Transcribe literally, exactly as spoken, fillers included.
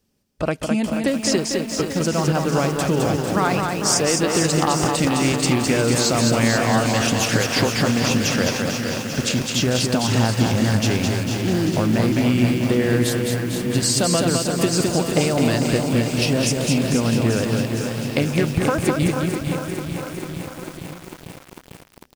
But I can't, but I can't fix it because I don't have the right tool. Right. Say that there's an opportunity to go somewhere on a missions trip, short-term missions trip, but you just don't have the energy. Or maybe there's just some other physical ailment that you just can't go and do it. And you're perfect. You, you,